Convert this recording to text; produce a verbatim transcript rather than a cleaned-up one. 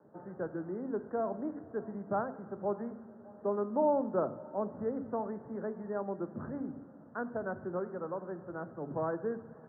Ensuite à demi, le chœur mixte philippin qui se produit dans le monde entier s'enrichit régulièrement de prix internationaux. You get a lot of international prizes.